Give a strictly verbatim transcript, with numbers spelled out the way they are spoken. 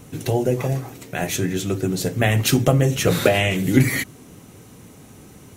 told that guy? I should have just looked at him and said, man, chúpame el shebang, dude.